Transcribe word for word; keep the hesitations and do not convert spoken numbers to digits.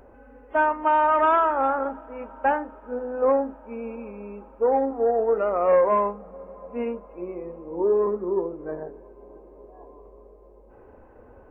ثمرات فاسلكي سبل ربك ذللا